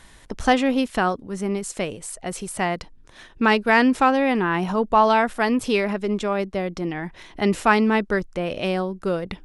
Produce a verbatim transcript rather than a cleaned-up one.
The pleasure he felt was in his face as he said, "My grandfather and I hope all our friends here have enjoyed their dinner, and find my birthday ale good."